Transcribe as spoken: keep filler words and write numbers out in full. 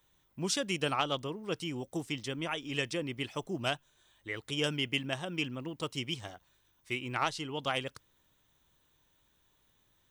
مشددا على ضرورة وقوف الجميع إلى جانب الحكومة للقيام بالمهام المنوطة بها في إنعاش الوضع الاقتصادي